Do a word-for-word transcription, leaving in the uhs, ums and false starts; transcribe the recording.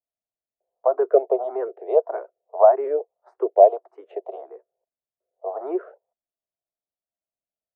Под аккомпанемент ветра в арию вступали птичьи трели. В них